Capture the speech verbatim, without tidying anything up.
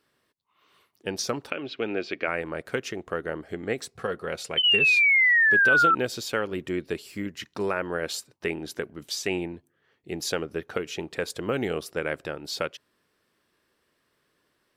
And sometimes when there's a guy in my coaching program who makes progress like this, but doesn't necessarily do the huge glamorous things that we've seen in some of the coaching testimonials that I've done, such